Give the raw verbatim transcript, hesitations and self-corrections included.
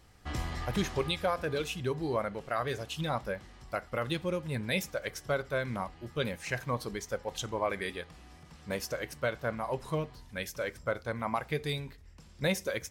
Ať už podnikáte delší dobu, anebo právě začínáte, tak pravděpodobně nejste expertem na úplně všechno, co byste potřebovali vědět. Nejste expertem na obchod, nejste expertem na marketing, nejste expertem